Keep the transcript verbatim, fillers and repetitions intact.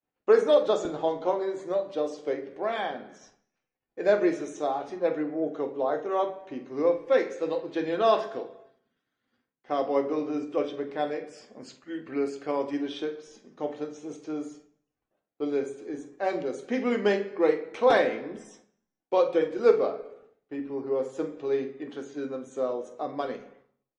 But it's not just in Hong Kong, and it's not just fake brands. In every society, in every walk of life, there are people who are fakes. They're not the genuine article. Cowboy builders, dodgy mechanics, unscrupulous car dealerships, incompetent solicitors. The list is endless. People who make great claims, but don't deliver. People who are simply interested in themselves and money.